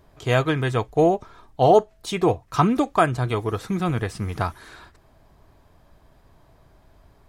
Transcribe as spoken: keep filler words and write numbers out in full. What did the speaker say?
계약을 맺었고 어업 지도 감독관 자격으로 승선을 했습니다.